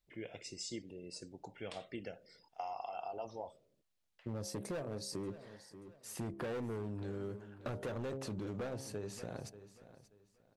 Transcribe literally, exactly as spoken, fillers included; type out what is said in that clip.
plus accessible et c'est beaucoup plus rapide à, à, à l'avoir. Ben c'est clair, c'est c'est quand même une Internet de base, c'est ça.